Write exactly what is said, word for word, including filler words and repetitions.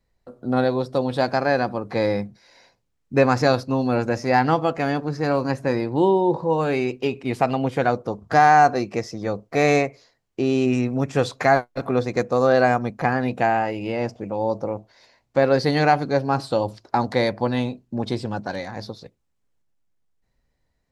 no le gustó mucho la carrera porque demasiados números. Decía, no, porque a mí me pusieron este dibujo y, y, y usando mucho el AutoCAD y qué sé yo qué, y muchos cálculos y que todo era mecánica y esto y lo otro. Pero diseño gráfico es más soft, aunque ponen muchísima tarea, eso sí.